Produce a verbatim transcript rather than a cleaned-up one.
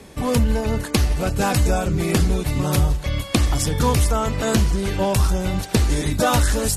Wat ek daarmee moet maak as ek opstaan in die oggend, hierdie dag is